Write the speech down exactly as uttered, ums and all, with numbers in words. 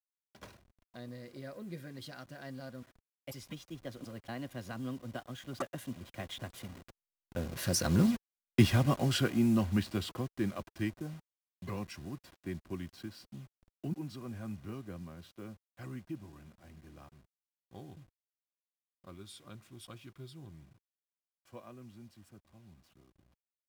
Eine eher ungewöhnliche Art der Einladung. Es ist wichtig, dass unsere kleine Versammlung unter Ausschluss der Öffentlichkeit stattfindet. Äh, Versammlung? Ich habe außer Ihnen noch Mister Scott, den Apotheker, George Wood, den Polizisten und unseren Herrn Bürgermeister Harry Gibberin eingeladen. Oh, alles einflussreiche Personen. Vor allem sind sie vertrauenswürdig.